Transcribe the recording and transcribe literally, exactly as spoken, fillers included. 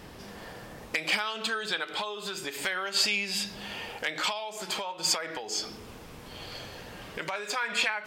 encounters and opposes the Pharisees, and calls the twelve disciples. And by the time chapter